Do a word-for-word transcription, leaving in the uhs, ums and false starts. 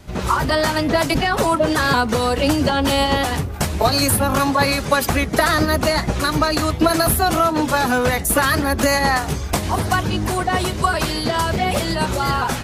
அதெல்லாம் ஓடுனா போரிங் தானே போலீஸ் ரொம்ப இப்ப ஸ்ட்ரிக்ட் ஆனது நம்ம யூத் மனசு ரொம்ப வெக்ஸ் ஆனது பாட்டி கூட இப்போ இல்லவே இல்லப்பா